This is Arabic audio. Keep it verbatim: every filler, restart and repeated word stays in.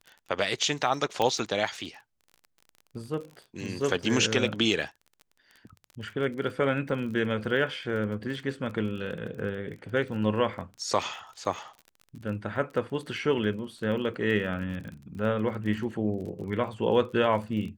فبقتش انت عندك فواصل تريح فيها. بالظبط مم، بالظبط. فدي مشكلة هي كبيرة. مشكلة كبيرة فعلا. انت ما ب- ما بتريحش، ما بتديش جسمك ال- آه، كفايته من الراحة. صح صح. ده انت حتى في وسط الشغل، بص يقول لك ايه يعني، ده الواحد بيشوفه وبيلاحظه اوقات بيقع فيه.